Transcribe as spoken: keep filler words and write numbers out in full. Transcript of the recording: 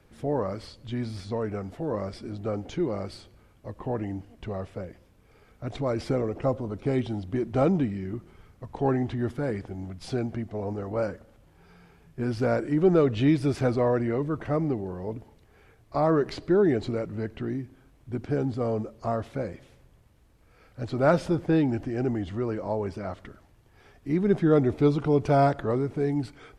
for us, Jesus has already done for us, is done to us according to our faith. That's why he said on a couple of occasions, be it done to you according to your faith, and would send people on their way. Is that even though Jesus has already overcome the world, our experience of that victory depends on our faith. And so that's the thing that the enemy's really always after. Even if you're under physical attack or other things,